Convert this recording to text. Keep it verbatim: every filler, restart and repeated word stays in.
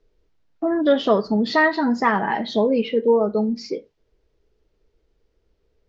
空着手从山上下来，手里却多了东西。